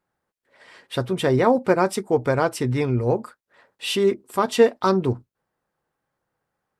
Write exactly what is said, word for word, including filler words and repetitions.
Și atunci ia operație cu operație din log și face undo.